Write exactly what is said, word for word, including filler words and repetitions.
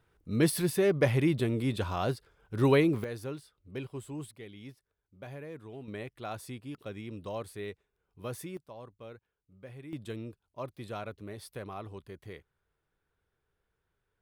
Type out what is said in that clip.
مصر سے بحری جنگی جہاز روئنگ ویسلز بالخصوص گیلیز بحیرہ روم میں کلاسیکی قدیم دور سے وسیع طور پر بحری جنگ اور تجارت میں استعمال ہوتے تھے.